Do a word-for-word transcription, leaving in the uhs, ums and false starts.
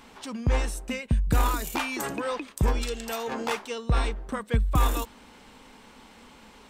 You missed it, God, he's real. Who you know, make your life perfect, follow